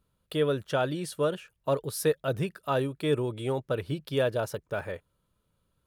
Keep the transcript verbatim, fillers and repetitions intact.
केवल चालीस वर्ष और उससे अधिक आयु के रोगियों पर ही किया जा सकता है।